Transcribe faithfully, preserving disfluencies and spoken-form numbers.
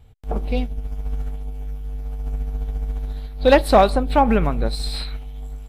Okay, so let's solve some problem on this.